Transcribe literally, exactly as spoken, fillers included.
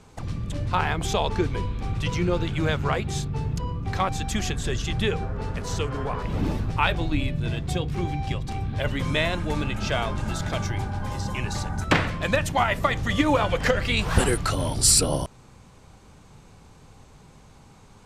Hi, I'm Saul Goodman. Did you know that you have rights? The Constitution says you do, and so do I. I believe that until proven guilty, every man, woman, and child in this country is innocent. And that's why I fight for you, Albuquerque! Better call Saul.